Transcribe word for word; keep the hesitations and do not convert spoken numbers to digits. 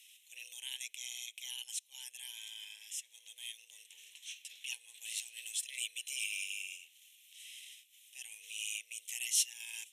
con il morale che, che ha la squadra, secondo me è un buon punto. Sappiamo quali sono i nostri limiti, però mi, mi interessa